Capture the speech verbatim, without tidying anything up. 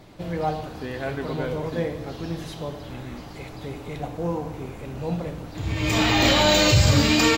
Un rival sí, el promotor de McQueen Sport, mm-hmm. este, el apodo, que el nombre.